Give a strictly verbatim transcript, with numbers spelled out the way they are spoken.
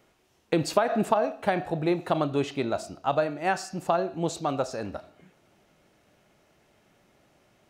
Im zweiten Fall, kein Problem, kann man durchgehen lassen. Aber im ersten Fall muss man das ändern.